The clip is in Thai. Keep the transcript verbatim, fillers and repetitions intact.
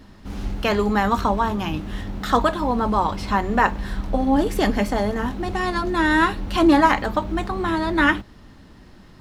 แกรู้ไหมว่าเขาว่าไงเขาก็โทรมาบอกฉันแบบโอ้ยเสียงใสๆเลยนะไม่ได้แล้วนะแค่นี้แหละแล้วก็ไม่ต้องมาแล้วนะ